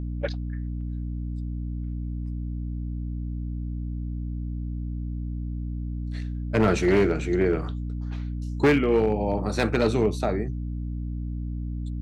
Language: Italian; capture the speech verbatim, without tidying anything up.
Eh no, ci credo, ci credo. Quello, ma sempre da solo stavi?